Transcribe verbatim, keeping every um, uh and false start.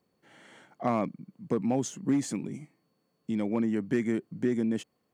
Um, but most recently, you know, one of your bigger, big initiatives